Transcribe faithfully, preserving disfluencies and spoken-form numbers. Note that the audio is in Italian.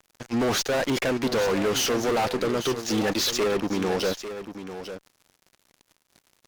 Mostra il Campidoglio sorvolato da una dozzina di sfere luminose.